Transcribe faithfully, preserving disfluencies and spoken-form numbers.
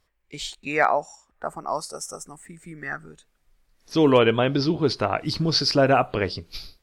ich gehe auch davon aus, dass das noch viel, viel mehr wird. So Leute, mein Besuch ist da. Ich muss jetzt leider abbrechen.